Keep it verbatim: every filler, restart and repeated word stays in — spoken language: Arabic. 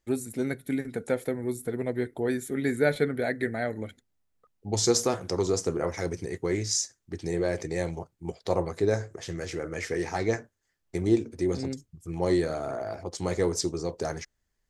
رز، لانك تقول لي انت بتعرف تعمل رز تقريبا ابيض كويس، قول لي ازاي عشان بيعجن معايا والله. بص يا اسطى، انت الرز يا اسطى بالاول حاجه بتنقيه كويس، بتنقيه بقى تنقيه م- محترمه كده عشان ما يبقى ماشي في اي حاجه. جميل. وتيجي بقى تحط امم. في الميه، تحط في الميه كده وتسيبه بالظبط يعني